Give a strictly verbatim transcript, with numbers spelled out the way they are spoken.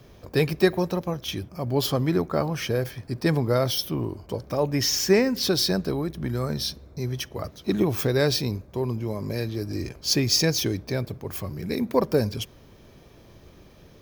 Tem que ter contrapartida. A Bolsa Família é o carro-chefe e teve um gasto total de cento e sessenta e oito milhões em vinte e quatro. Ele oferece em torno de uma média de seiscentos e oitenta por família. É importante.